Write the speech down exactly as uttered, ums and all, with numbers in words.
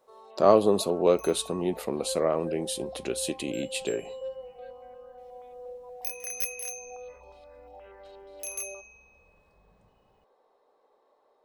Thousands of workers commute from the surroundings into the city each day.